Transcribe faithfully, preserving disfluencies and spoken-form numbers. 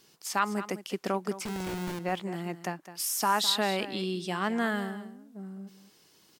Самые такие трогательные, наверное, это Саша и Яна.